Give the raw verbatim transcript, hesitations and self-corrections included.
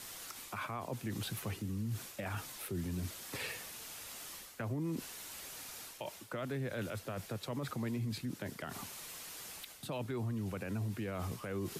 aha-oplevelse for hende er følgende. Da hun gør det her, altså da, da Thomas kommer ind i hendes liv dengang, så oplever hun jo, hvordan hun bliver revet